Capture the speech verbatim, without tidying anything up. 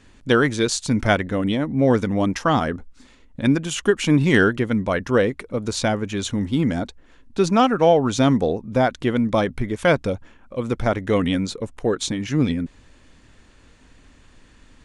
There exists in Patagonia more than one tribe, and the description here given by Drake of the savages whom he met does not at all resemble that given by Pigafetta of the Patagonians of Port Saint Julien.